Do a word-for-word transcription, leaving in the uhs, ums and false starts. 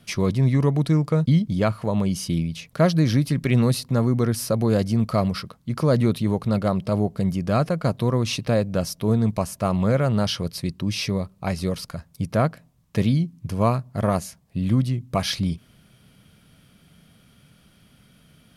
еще один Юра Бутылка и Яхва Моисеевич. Каждый житель приносит на выборы с собой один камушек и кладет его к ногам того кандидата, которого считает достойным поста мэра нашего цветущего Озерска. Итак, три, два, раз. Люди пошли.